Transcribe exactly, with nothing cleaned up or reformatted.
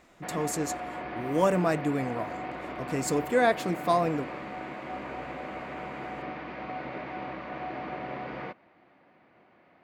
Mitosis, what am I doing wrong? Okay, so if you're actually following the